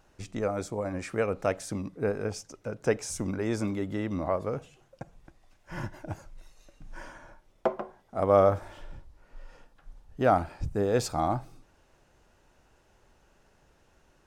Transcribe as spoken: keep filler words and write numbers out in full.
Ich dir also eine schwere Text zum, äh, Text zum Lesen gegeben habe. Aber ja, der Esra